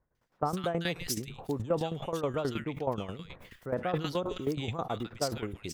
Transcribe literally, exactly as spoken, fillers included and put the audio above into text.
চান ডাইনেষ্টি সূৰ্য বংশৰ ৰজা ঋতুপৰ্ণই ত্ৰেতা যুগত এই গুহা আৱিষ্কাৰ কৰিছিল।